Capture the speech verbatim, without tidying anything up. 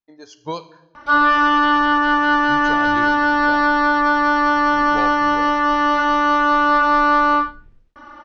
in this book. You try doing that.